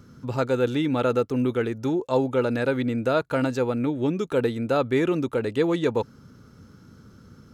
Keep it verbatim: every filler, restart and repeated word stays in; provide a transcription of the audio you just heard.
ಭಾಗದಲ್ಲಿ ಮರದ ತುಂಡುಗಳಿದ್ದು ಅವುಗಳ ನೆರವಿನಿಂದ ಕಣಜವನ್ನು ಒಂದು ಕಡೆಯಿಂದ ಬೇರೊಂದು ಕಡೆಗೆ ಒಯ್ಯಬಹುದು.